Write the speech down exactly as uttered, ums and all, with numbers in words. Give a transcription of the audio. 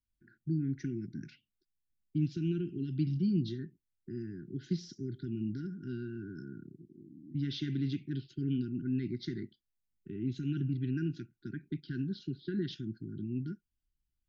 Bu mümkün olabilir. İnsanları olabildiğince e, ofis ortamında e, yaşayabilecekleri sorunların önüne geçerek, e, insanları birbirinden uzak tutarak ve kendi sosyal yaşantılarını da